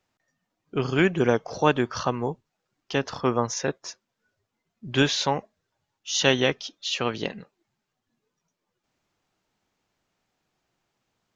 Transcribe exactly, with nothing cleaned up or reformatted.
Rue de la Croix de Cramaux, quatre-vingt-sept, deux cents Chaillac-sur-Vienne